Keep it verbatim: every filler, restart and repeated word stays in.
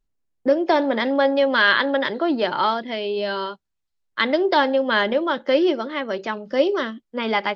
Đứng tên mình anh Minh, nhưng mà anh Minh ảnh có vợ thì ờ, ảnh đứng tên, nhưng mà nếu mà ký thì vẫn hai vợ chồng ký, mà này là tài